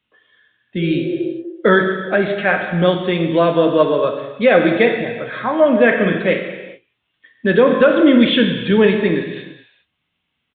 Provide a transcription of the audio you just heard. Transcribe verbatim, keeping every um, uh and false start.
The Earth, ice caps melting, blah, blah, blah, blah, blah. Yeah, we get that, but how long is that going to take? Now, don't, doesn't mean we shouldn't do anything to